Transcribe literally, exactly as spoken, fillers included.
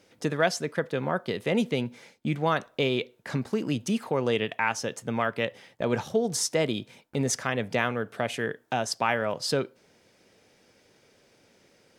to the rest of the crypto market. If anything, you'd want a completely decorrelated asset to the market that would hold steady in this kind of downward pressure uh, spiral. So